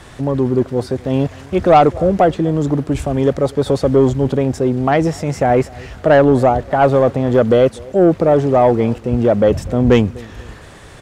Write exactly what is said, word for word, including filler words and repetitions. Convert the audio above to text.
Uma dúvida que você tenha e, claro, compartilhe nos grupos de família para as pessoas saberem os nutrientes aí mais essenciais para ela usar caso ela tenha diabetes ou para ajudar alguém que tem diabetes também.